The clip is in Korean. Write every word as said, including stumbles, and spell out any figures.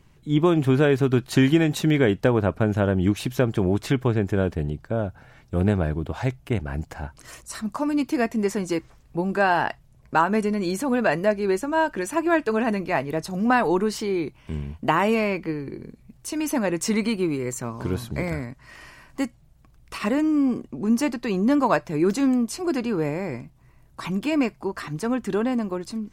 이번 조사에서도 즐기는 취미가 있다고 답한 사람이 육십삼 점 오칠 퍼센트나 되니까 연애 말고도 할 게 많다. 참 커뮤니티 같은 데서 이제 뭔가 마음에 드는 이성을 만나기 위해서 막 그런 사교 활동을 하는 게 아니라 정말 오롯이 음. 나의 그 취미 생활을 즐기기 위해서. 그렇습니다. 예. 근데 다른 문제도 또 있는 것 같아요. 요즘 친구들이 왜 관계 맺고 감정을 드러내는 걸 좀